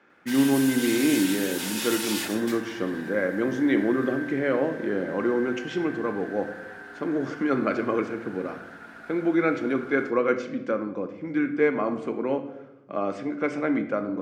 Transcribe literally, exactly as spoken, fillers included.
윤호님이 예, 문자를 좀 장문을 주셨는데 명수님 오늘도 함께해요. 예, 어려우면 초심을 돌아보고 성공하면 마지막을 살펴보라. 행복이란 저녁 때 돌아갈 집이 있다는 것, 힘들 때 마음속으로 아, 생각할 사람이 있다는 것.